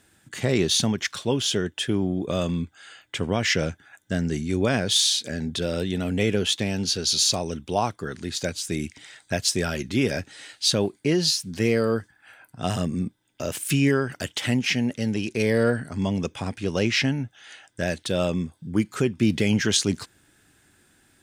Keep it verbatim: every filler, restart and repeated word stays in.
K is so much closer to um, to Russia than the U S, and uh, you know, NATO stands as a solid bloc, or at least that's the that's the idea. So, is there um, a fear, a tension in the air among the population that um, we could be dangerously